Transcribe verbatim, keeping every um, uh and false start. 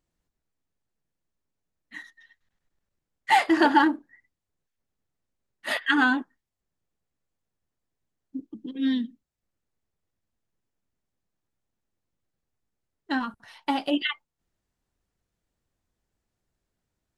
À, ừ. Ờ. Ê, ê,